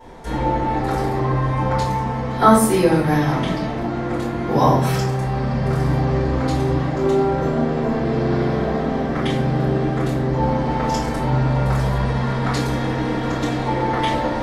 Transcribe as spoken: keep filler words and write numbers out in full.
I'll see you around, Wolf.